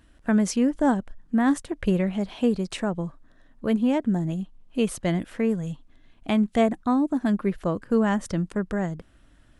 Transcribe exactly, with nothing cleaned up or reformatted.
From his youth up, Master Peter had hated trouble. When he had money, he spent it freely, and fed all the hungry folk who asked him for bread.